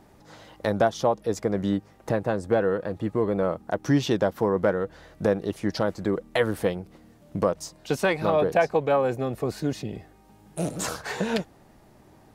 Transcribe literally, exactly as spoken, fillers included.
And that shot is going to be ten times better, and people are going to appreciate that photo better than if you're trying to do everything, but just like how great. Taco Bell is known for sushi.